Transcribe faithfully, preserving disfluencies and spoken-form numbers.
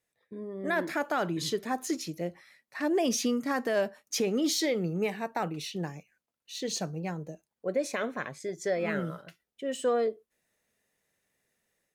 嗯，那他到底是他自己的，他内心他的潜意识里面，他到底是哪是什么样的？我的想法是这样啊，嗯、就是说，